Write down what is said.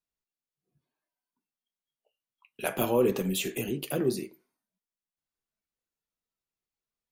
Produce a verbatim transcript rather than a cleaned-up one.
La parole est à Monsieur Éric Alauzet.